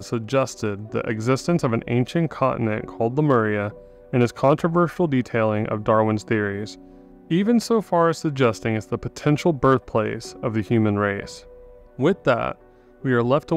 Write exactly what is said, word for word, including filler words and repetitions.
suggested the existence of an ancient continent called Lemuria and his controversial detailing of Darwin's theories, even so far as suggesting it's the potential birthplace of the human race. With that, we are left to